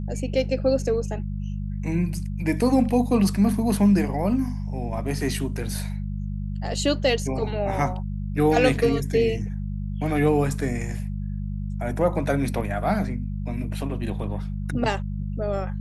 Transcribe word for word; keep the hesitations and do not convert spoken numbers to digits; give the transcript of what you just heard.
Así que, ¿qué juegos te gustan? Mm, De todo un poco, los que más juego son de rol o a veces shooters. Ah, shooters Yo, ajá, como yo Call me of crié este, Duty. bueno, yo este, a ver, te voy a contar mi historia, ¿va? Así, cuando son los videojuegos. Va, va, va. va.